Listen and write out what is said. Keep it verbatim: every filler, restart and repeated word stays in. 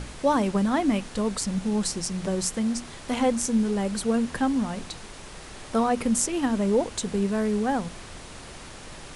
Why, when I make dogs and horses and those things, the heads and the legs won't come right, though I can see how they ought to be very well.